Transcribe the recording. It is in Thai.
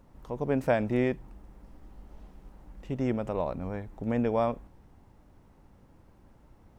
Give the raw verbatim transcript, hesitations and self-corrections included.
เขาก็เป็นแฟนที่ที่ดีมาตลอดนะเว้ยกูไม่นึกว่า